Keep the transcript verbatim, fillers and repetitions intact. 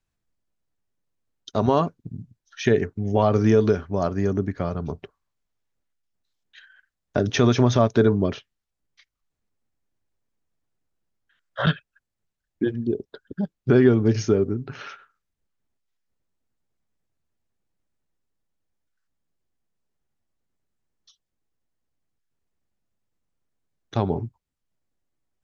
Ama şey vardiyalı, vardiyalı bir kahraman. Yani çalışma saatlerim var. Ne görmek isterdin? Tamam.